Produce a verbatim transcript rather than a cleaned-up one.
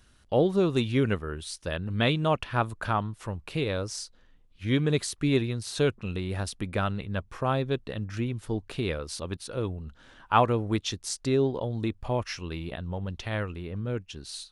Although the universe, then, may not have come from chaos, human experience certainly has begun in a private and dreamful chaos of its own, out of which it still only partially and momentarily emerges.